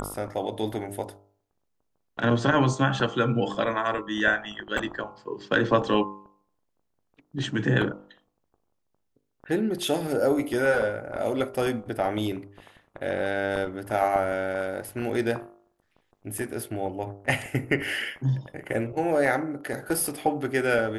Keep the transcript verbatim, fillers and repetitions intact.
بس انا اتلخبطت قلت من فتره. انا بصراحه ما بسمعش افلام مؤخرا عربي، يعني بقالي كام بقالي فتره مش متابع. فيلم اتشهر قوي كده، اقول لك طيب بتاع مين؟ آه بتاع آه اسمه ايه ده؟ نسيت اسمه والله. كان هو يا عم ك- قصة حب كده